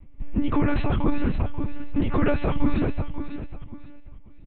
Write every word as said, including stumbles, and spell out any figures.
Nicolas Sarkozy, Nicolas Sarkozy, Nicolas Sarkozy.